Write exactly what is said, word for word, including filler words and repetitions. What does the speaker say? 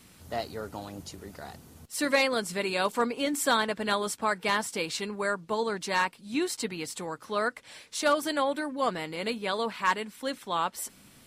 that you're going to regret. Surveillance video from inside a Pinellas Park gas station where Bowler Jack used to be a store clerk shows an older woman in a yellow hat and flip-flops